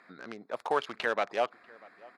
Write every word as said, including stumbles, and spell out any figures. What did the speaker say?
I mean, of course we care about the outcome.